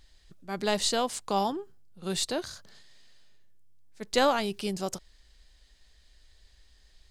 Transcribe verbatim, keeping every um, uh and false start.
Maar blijf zelf kalm, rustig. Vertel aan je kind wat er